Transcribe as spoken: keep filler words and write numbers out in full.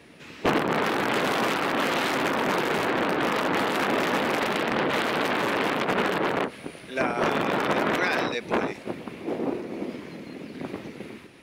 La rural de Poli.